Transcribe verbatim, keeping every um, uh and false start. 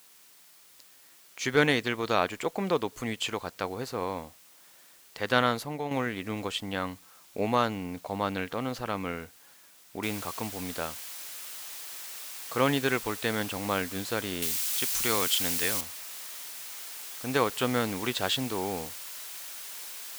주변의 이들보다 아주 조금 더 높은 위치로 갔다고 해서 대단한 성공을 이룬 것인양 오만 거만을 떠는 사람을 우린 가끔 봅니다. 그런 이들을 볼 때면 정말 눈살이 찌푸려지는데요. 근데 어쩌면 우리 자신도